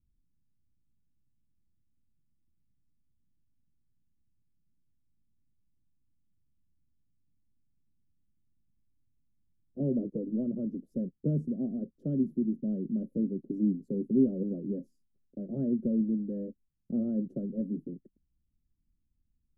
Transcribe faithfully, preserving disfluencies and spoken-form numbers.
Oh my god, one hundred percent. Personally, I, I, Chinese food is my, my favourite cuisine. So for me, I was like, yes, like I am going in there and I am trying everything.